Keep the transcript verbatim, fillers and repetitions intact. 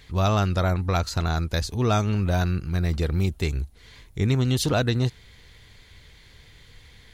lantaran pelaksanaan tes ulang dan manajer meeting. Ini menyusul adanya